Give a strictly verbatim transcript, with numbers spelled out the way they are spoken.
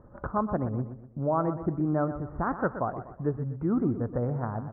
company wanted to be known to sacrifice this duty that they had